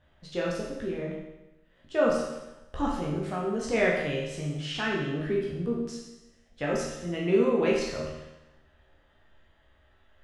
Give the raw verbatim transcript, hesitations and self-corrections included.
As Joseph appeared, Joseph, puffing from the staircase in shining, creaking boots, Joseph in a new waistcoat,